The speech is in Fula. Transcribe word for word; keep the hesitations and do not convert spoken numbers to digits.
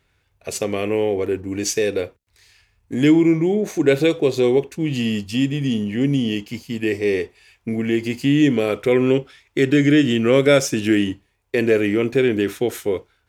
asamano waɗa duule seeɗa. Lewru ndu fuɗata ko so waktuji jeeɗiɗi joni e kikiɗe he ngule kiki ma tolno e degré ji nogas e joyi e nder yontere nde fof